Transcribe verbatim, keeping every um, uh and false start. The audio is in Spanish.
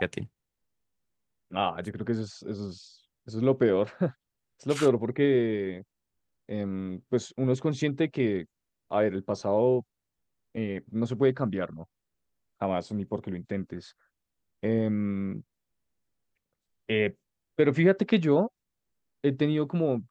ti. Ah, yo creo que eso es, eso es, eso es lo peor. Es lo peor porque em, pues uno es consciente que, a ver, el pasado eh, no se puede cambiar, ¿no? Jamás, ni porque lo intentes. Em, eh, pero fíjate que yo he tenido como